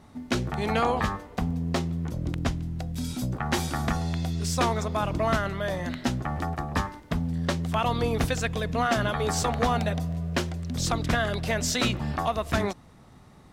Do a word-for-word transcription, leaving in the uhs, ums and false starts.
You know, this song is about a blind man. If I don't mean physically blind, I mean someone that sometimes can see other things.